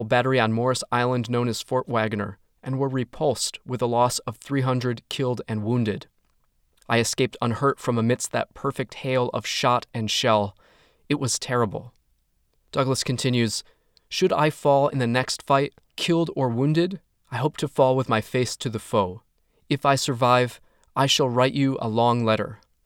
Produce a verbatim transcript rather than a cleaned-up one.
battery on Morris Island known as Fort Wagner and were repulsed with a loss of three hundred killed and wounded. I escaped unhurt from amidst that perfect hail of shot and shell. It was terrible. Douglas continues, should I fall in the next fight, killed or wounded, I hope to fall with my face to the foe. If I survive, I shall write you a long letter.